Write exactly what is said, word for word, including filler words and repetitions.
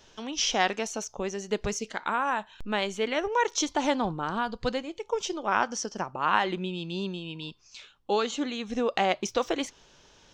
não enxerga essas coisas e depois fica, ah, mas ele era um artista renomado, poderia ter continuado o seu trabalho, mimimi, mimimi. Hoje o livro é Estou Feliz